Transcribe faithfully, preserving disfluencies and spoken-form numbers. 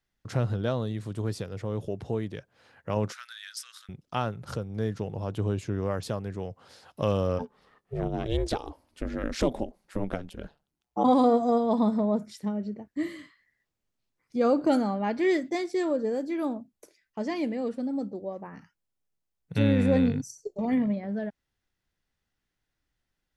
穿很亮的衣服就会显得稍微活泼一点，然后穿的颜色很暗很那种的话，就会是有点像那种呃像那鹰角，就是社恐这种感觉。哦哦哦，我知道我知道，有可能吧，就是但是我觉得这种好像也没有说那么多吧，就是说你嗯，喜欢什么颜色，